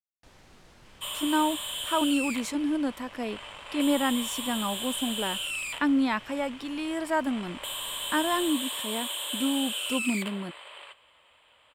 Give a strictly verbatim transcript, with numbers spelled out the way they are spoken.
सावथुनाव फावनि अडिशन होनो थाखाय केमेरानि सिगाङाव गसंब्ला आंनि आखाइया गिलिर जादोंमोन आरो आंनि बिखाया दुब दुब मोनदोंमोन।